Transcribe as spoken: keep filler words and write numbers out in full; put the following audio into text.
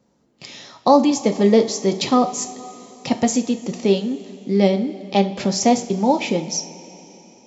All this develops the child's capacity to think, learn, and process emotions.